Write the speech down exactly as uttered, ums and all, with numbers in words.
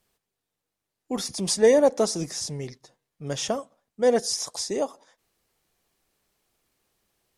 Ur tettmeslay ara aṭas deg tesmilt, maca mi ara tt-steqsiɣ